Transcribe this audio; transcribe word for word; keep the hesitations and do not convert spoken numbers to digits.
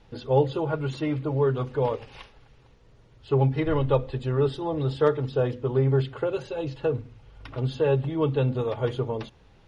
also had received the word of God. So when Peter went up to Jerusalem, the circumcised believers criticized him and said, "You went into the house of uncircumcised